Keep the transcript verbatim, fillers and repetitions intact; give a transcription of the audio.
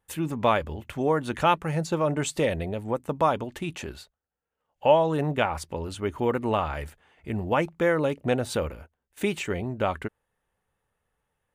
through the Bible towards a comprehensive understanding of what the Bible teaches. All In Gospel is recorded live in White Bear Lake, Minnesota, featuring Doctor